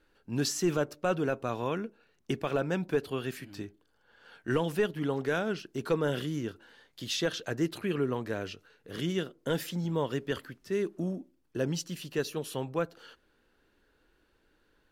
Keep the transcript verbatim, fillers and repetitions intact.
ne s'évade pas de la parole et par là même peut être réfuté. L'envers du langage est comme un rire qui cherche à détruire le langage, rire infiniment répercuté où la mystification s'emboîte.